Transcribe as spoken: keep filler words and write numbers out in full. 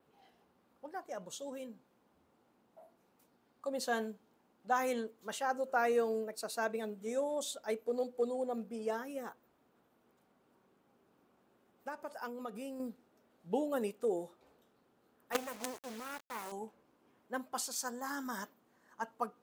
Huwag natin abusuhin. Kuminsan, dahil masyado tayong nagsasabing ang Diyos ay punong-puno ng biyaya. Dapat ang maging bunga nito ay nag-uumapaw ng pasasalamat at pag